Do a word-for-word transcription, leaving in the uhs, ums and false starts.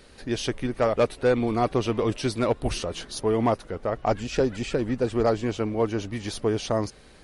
jeszcze kilka lat temu na to, żeby ojczyznę opuszczać, swoją matkę, tak? A dzisiaj, dzisiaj widać wyraźnie, że młodzież widzi swoje szanse.